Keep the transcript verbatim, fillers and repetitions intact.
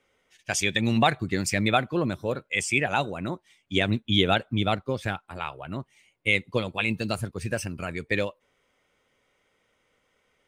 O sea, si yo tengo un barco y quiero enseñar mi barco, lo mejor es ir al agua, ¿no? Y, a, y llevar mi barco, o sea, al agua, ¿no? Eh, con lo cual intento hacer cositas en radio, pero